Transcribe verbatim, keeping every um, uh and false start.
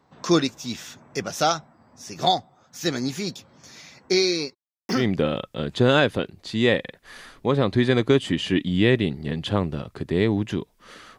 collectif. Et ben ça, c'est grand, c'est magnifique. Et Dream 的呃真爱粉基耶，我想推荐的歌曲是伊耶琳演唱的《可蝶舞主》。